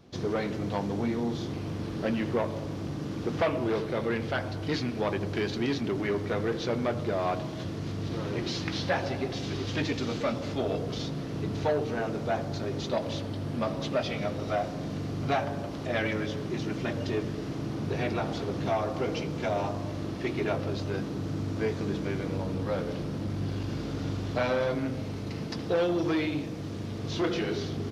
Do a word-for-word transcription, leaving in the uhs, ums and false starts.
arrangement on the wheels, and you've got the front wheel cover, in fact, isn't what it appears to be, isn't a wheel cover, it's a mud guard. Right. It's, it's static, it's, it's fitted to the front forks. It folds around the back so it stops mud splashing up the back. That area is, is reflective. The headlamps of a car, approaching car, pick it up as the vehicle is moving along the road. Um, all the switches